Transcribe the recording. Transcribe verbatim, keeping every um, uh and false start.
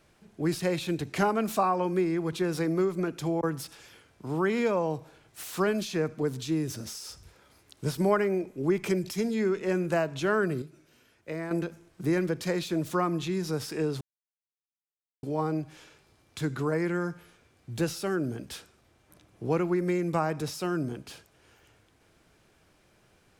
we hasten to come and follow me, which is a movement towards real friendship with Jesus. This morning, we continue in that journey, and the invitation from Jesus is one to greater discernment. What do we mean by discernment?